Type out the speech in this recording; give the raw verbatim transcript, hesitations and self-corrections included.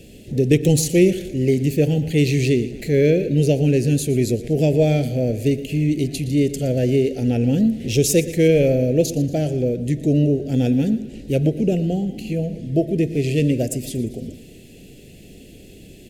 de déconstruire les différents préjugés que nous avons les uns sur les autres. Pour avoir vécu, étudié et travaillé en Allemagne, je sais que lorsqu'on parle du Congo en Allemagne, il y a beaucoup d'Allemands qui ont beaucoup de préjugés négatifs sur le Congo.